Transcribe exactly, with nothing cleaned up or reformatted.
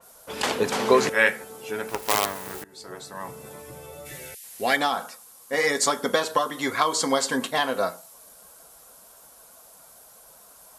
It's Bogosian. Hey, je ne peux pas review ce restaurant. Why not? Hey, it's like the best barbecue house in Western Canada.